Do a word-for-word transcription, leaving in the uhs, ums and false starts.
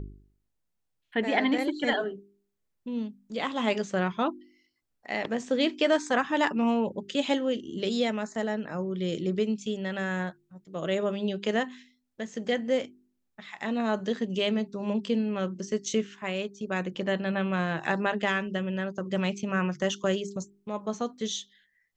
فدي انا فده نفسي في كده الحلو. قوي. مم. دي احلى حاجة الصراحة. آه، بس غير كده الصراحة لا، ما هو اوكي حلو ليا مثلا او ل- لبنتي ان انا هتبقى قريبة مني وكده. بس بجد ح- انا هتضغط جامد وممكن ما اتبسطش في حياتي بعد كده، ان انا ما اما ارجع اندم ان انا طب جامعتي ما عملتهاش كويس، ما ما اتبسطتش.